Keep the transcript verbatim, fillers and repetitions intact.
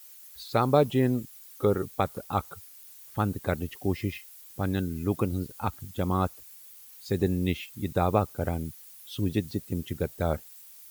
سامبھاجیَن کٔر پتہٕ اکھ فند کرنٕچ کوٗشش، پننٮ۪ن لوٗکن ہٕنٛز اکھ جماعت سِدھین نِش یہِ داعوا کران سوٗزِتھ زِ تِم چھِ غدار۔